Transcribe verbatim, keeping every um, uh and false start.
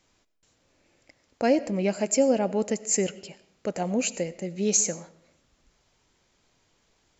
Поэтому я хотела работать в цирке, потому что это весело.